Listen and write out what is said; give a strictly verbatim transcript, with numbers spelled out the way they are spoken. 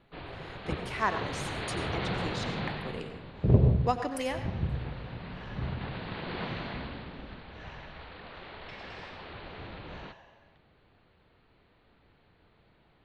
the catalyst to education equity. Welcome, Leah.